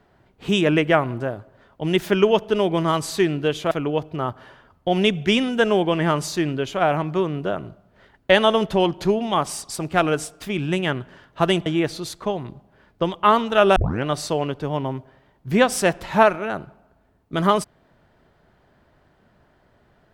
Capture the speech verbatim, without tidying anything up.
Helig ande, om ni förlåter någon hans synder så är förlåtna. Om ni binder någon i hans synder så är han bunden. En av de tolv, Thomas, som kallades tvillingen, hade inte Jesus kom. De andra lärarna sa nu till honom, vi har sett Herren. Men han